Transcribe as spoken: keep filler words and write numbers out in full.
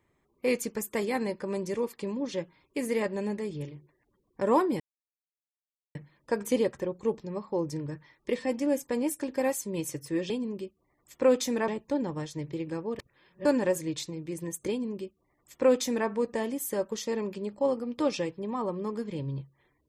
Эти постоянные командировки мужа изрядно надоели. Роме, как директору крупного холдинга, приходилось по несколько раз в месяц уезжать на тренинги, впрочем, работать то на важные переговоры, то на различные бизнес-тренинги. Впрочем, работа Алисы акушером-гинекологом тоже отнимала много времени.